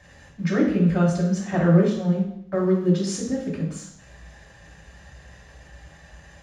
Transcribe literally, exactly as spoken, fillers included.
Drinking customs had originally a religious significance.